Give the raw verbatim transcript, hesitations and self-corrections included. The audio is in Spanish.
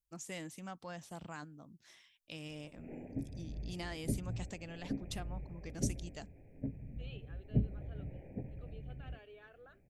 no sé, encima puede ser random. Eh, y, y nada, y decimos que hasta que no la escuchamos como que no se quita. Sí, a mí también me pasa lo mismo, que comienzo a tararearla